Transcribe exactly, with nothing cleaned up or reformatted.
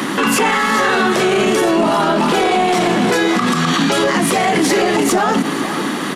Town needs a walking. I said it's really tough.